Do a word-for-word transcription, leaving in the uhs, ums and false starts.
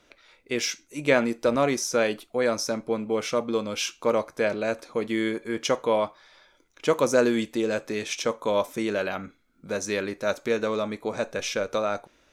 És igen, itt a Narissa egy olyan szempontból sablonos karakter lett, hogy ő, ő csak, a, csak az előítélet és csak a félelem vezérli. Tehát például amikor Hetessel találkozik,